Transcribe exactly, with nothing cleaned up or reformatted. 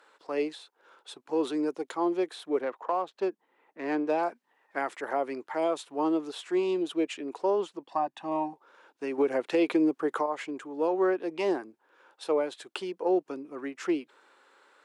place, supposing that the convicts would have crossed it, and that, after having passed one of the streams which enclosed the plateau, they would have taken the precaution to lower it again, so as to keep open a retreat.